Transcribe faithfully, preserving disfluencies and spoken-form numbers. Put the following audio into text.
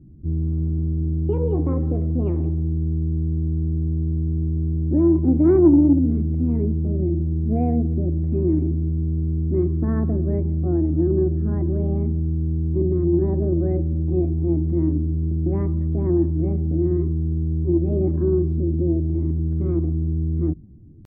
Tell me about your parents. Well, as I remember my parents, they were very good parents. My father worked for the Roanoke Hardware, and my mother worked at, at um, Rock Scallop Restaurant, and later on she did uh, private